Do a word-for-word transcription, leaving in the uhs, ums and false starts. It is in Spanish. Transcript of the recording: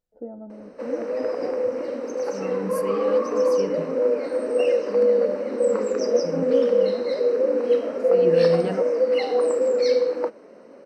Estudiando en el seis años o siete. Sí, desde ella no.